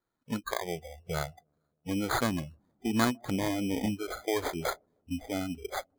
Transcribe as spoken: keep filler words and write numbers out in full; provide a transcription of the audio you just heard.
Improbable that, in the summer, he might command the English forces in Flanders,